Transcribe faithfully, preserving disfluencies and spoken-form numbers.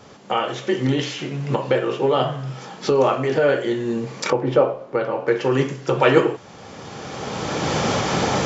Uh, speak English, not bad also lah. So I meet her in coffee shop when I was patrolling Toa Payoh.